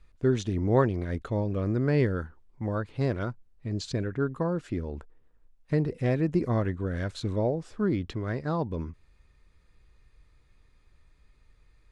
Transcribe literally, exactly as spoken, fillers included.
Thursday morning I called on the mayor, Mark Hanna, and Senator Garfield, and added the autographs of all three to my album.